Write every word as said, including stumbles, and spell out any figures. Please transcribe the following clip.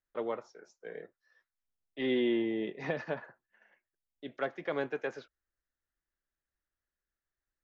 Wars, este, y, y prácticamente te haces